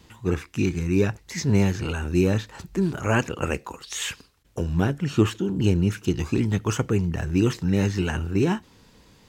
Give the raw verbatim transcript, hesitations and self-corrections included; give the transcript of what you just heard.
δισκογραφική εταιρεία της Νέας Ζηλανδίας, την Rattle Records. Ο Μάικλ Χιούστον γεννήθηκε το χίλια εννιακόσια πενήντα δύο στη Νέα Ζηλανδία